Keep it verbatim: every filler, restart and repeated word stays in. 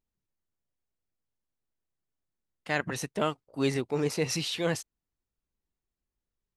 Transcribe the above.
Cara, pra você ter uma coisa, eu comecei a assistir umas